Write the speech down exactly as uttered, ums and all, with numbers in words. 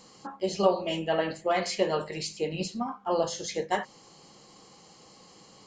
és l'augment de la influència del cristianisme en la societat.